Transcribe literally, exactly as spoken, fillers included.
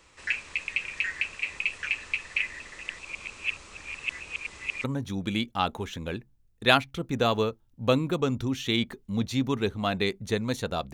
jubilee ആഘോഷങ്ങൾ രാഷ്ട്രപിതാവ് ബംഗബന്ധു ഷെയ്ഖ് മുജീബുർ റഹ്മാന്റെ ജന്മശതാബ്ദി